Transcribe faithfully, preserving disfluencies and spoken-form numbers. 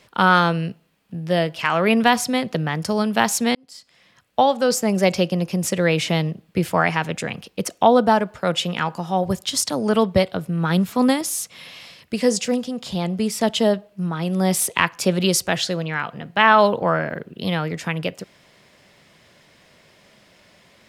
Um, the calorie investment, the mental investment, all of those things I take into consideration before I have a drink. It's all about approaching alcohol with just a little bit of mindfulness, because drinking can be such a mindless activity, especially when you're out and about or, you know, you're trying to get through.